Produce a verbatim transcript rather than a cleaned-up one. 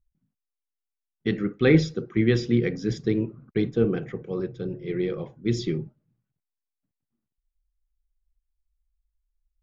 It replaced the previously existing Greater Metropolitan Area of Viseu.